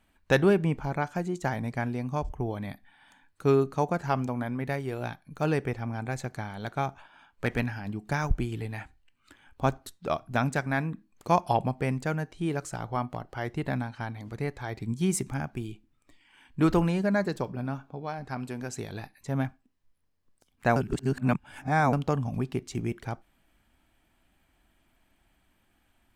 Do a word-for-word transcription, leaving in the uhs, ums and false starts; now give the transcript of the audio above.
แต่ด้วยมีภาระค่าใช้จ่ายในการเลี้ยงครอบครัวเนี่ยคือเขาก็ทำตรงนั้นไม่ได้เยอะอ่ะก็เลยไปทำงานราชการแล้วก็ไปเป็นทหารอยู่เก้าปีเลยนะพอหลังจากนั้นก็ออกมาเป็นเจ้าหน้าที่รักษาความปลอดภัยที่ธนาคารแห่งประเทศไทยถึงยี่สิบห้าปีดูตรงนี้ก็น่าจะจบแล้วเนาะเพราะว่าทำจนเกษียณแหละใช่ไหมแต่ลึกๆน้ำอ้าวเริ่มต้นของวิกฤตชีวิตครับ